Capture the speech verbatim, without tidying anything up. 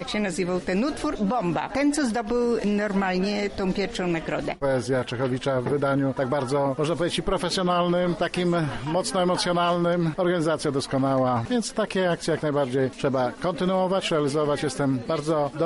Jak się nazywał ten utwór? Bomba. Ten, co zdobył normalnie tą pierwszą nagrodę. Poezja Czechowicza w wydaniu tak bardzo, można powiedzieć, profesjonalnym, takim mocno emocjonalnym. Organizacja doskonała, więc takie akcje jak najbardziej trzeba kontynuować, realizować. Jestem bardzo